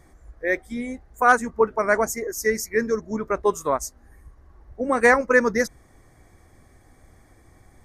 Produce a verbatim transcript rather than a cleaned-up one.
é, que fazem o Porto de Paranaguá ser, ser esse grande orgulho para todos nós. Uma, ganhar um prêmio desse